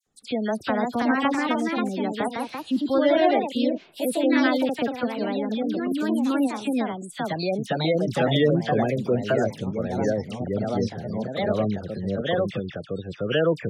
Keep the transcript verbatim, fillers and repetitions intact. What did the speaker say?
para tomar acciones inmediatas y poder revertir ese mal efecto que vaya haciendo, porque no es generalizado. También, también, también tomar en cuenta las temporalidades que ya empiezan, ¿no? Ahora vamos a tener, por ejemplo, el catorce de febrero, que